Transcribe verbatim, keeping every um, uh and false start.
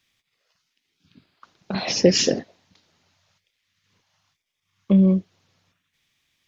啊，是是，嗯